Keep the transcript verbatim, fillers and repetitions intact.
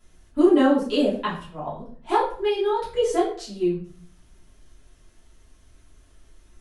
Who knows if, after all, help may not be sent to you?